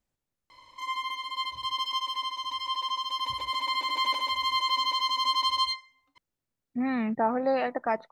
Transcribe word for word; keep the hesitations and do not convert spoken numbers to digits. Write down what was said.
হুম, তাহলে একটা কাজ